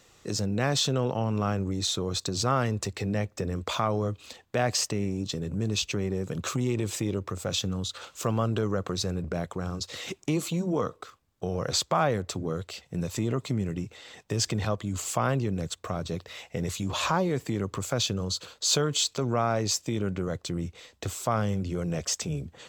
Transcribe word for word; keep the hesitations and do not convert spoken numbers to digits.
is a national online resource designed to connect and empower backstage and administrative and creative theater professionals from underrepresented backgrounds. If you work or aspire to work in the theater community, this can help you find your next project. And if you hire theater professionals, search the RISE Theater Directory to find your next team.